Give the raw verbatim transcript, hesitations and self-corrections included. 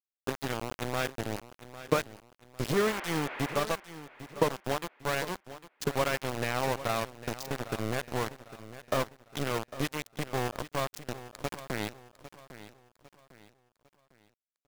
you know, in my opinion. But hearing you develop from one brand to what I know now about sort of the network of, you know, giving people across the country